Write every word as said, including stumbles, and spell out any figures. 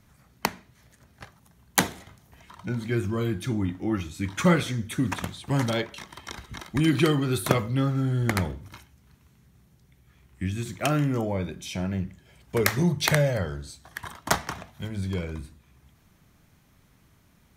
This guy's Ratatouille, or just the crashing tootsies. Right back. When you go over this stuff, no, no, no, no. Here's this, I don't even know why that's shining, but who cares? There's the guys.